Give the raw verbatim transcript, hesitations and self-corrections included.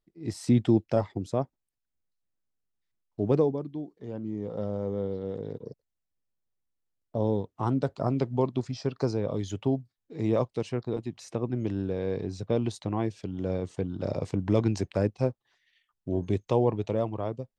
السي تو بتاعهم، صح؟ وبدأوا برضو يعني اه آه، عندك عندك برضو في شركة زي ايزوتوب، هي اكتر شركة دلوقتي بتستخدم ال- الذكاء الاصطناعي في ال في ال في البلجنز بتاعتها، وبيتطور بطريقة مرعبة.